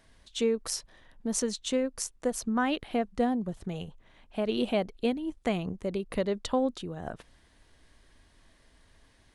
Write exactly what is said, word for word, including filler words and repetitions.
Jukes, Missus Jukes, this might have done with me, had he had anything that he could have told you of.